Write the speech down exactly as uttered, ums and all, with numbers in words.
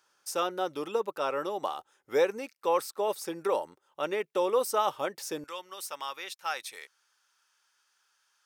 ના દુર્લભ કારણોમાં Wernicke-Korsakoff syndrome અને ટોલોસા હન્ટ સિન્ડ્રોમનો સમાવેશ થાય છે.